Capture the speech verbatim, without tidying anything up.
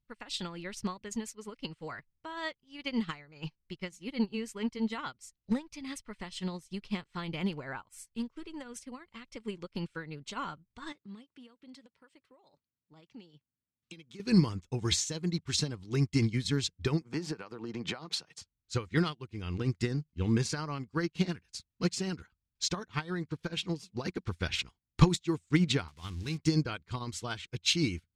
professional your small business was looking for. But you didn't hire me because you didn't use LinkedIn Jobs. LinkedIn has professionals you can't find anywhere else, including those who aren't actively looking for a new job, but might be open to the perfect role, like me. In a given month, over seventy percent of LinkedIn users don't visit other leading job sites. So if you're not looking on LinkedIn, you'll miss out on great candidates like Sandra. Start hiring professionals like a professional. Post your free job on linkedin.com slash achieve